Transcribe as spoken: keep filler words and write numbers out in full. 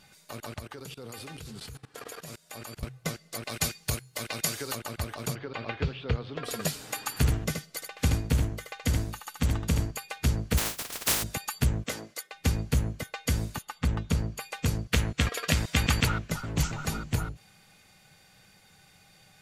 Arkadaşlar hazır mısınız? Arkadaşlar hazır mısınız?